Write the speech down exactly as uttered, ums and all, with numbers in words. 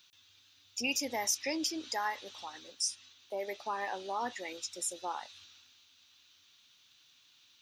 Due to their stringent diet requirements, they require a large range to survive.